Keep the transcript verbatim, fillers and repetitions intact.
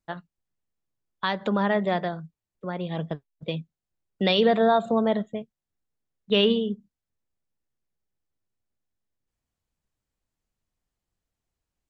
हाँ, आज तुम्हारा ज्यादा, तुम्हारी हरकतें नहीं बर्दाश्त हुआ मेरे से। यही।